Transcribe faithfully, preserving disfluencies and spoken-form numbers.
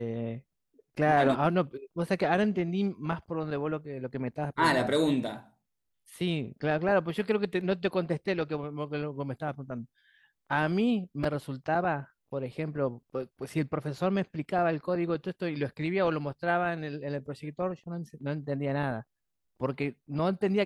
Eh, claro, Bueno, ahora no, o sea que ahora entendí más por dónde vos lo que, lo que me estabas ah, la preguntando. pregunta. Sí, claro, claro, pues yo creo que te- no te contesté lo que, lo que- lo que me estabas preguntando. A mí me resultaba, por ejemplo, pu- pues, si el profesor me explicaba el código de todo esto y lo escribía o lo mostraba en el, en el proyector, yo no, ent- no entendía nada, porque no entendía